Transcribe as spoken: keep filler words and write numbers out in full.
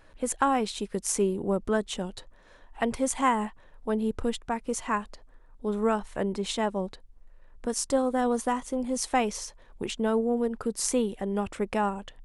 His eyes, she could see, were bloodshot, and his hair, when he pushed back his hat, was rough and dishevelled. But still there was that in his face which no woman could see and not regard.